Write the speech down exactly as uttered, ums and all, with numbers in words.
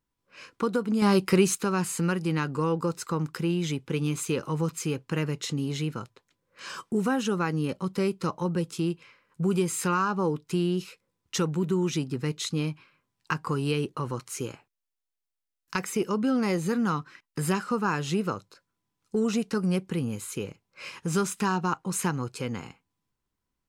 Podobne aj Kristova smrť na Golgotskom kríži prinesie ovocie pre večný život. Uvažovanie o tejto obeti bude slávou tých, čo budú žiť večne ako jej ovocie. Ak si obilné zrno zachová život, úžitok neprinesie, zostáva osamotené.